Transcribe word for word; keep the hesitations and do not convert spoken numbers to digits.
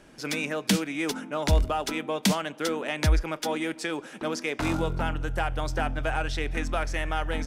To me, he'll do to you. No holds barred, we're both running through. And now he's coming for you too. No escape, we will climb to the top. Don't stop, never out of shape. His box and my rings.